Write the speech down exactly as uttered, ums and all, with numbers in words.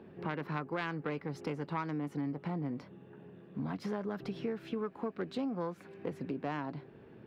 part of how Groundbreaker stays autonomous and independent. Much as I'd love to hear fewer corporate jingles, this would be bad.